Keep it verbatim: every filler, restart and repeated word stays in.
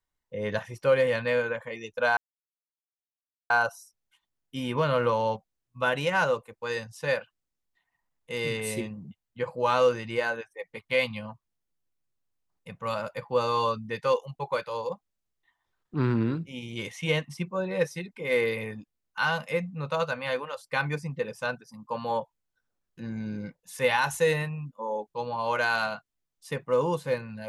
eh, las historias y anécdotas que hay detrás y bueno, lo variado que pueden ser. Eh, Sí, yo he jugado, diría, desde pequeño, he, proba- he jugado de todo, un poco de todo ujú, y sí, en- sí podría decir que ha- he notado también algunos cambios interesantes en cómo mm, se hacen o cómo ahora se producen